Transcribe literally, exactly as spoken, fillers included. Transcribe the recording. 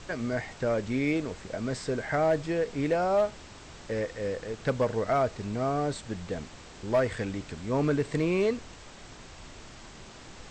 محتاجين وفي أمس الحاجة إلى تبرعات الناس بالدم. الله يخليكم. يوم الاثنين